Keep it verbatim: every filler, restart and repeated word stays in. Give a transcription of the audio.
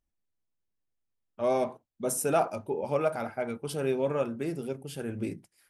اه بس لا، كو- هقول لك على حاجه، كشري بره البيت غير كشري البيت.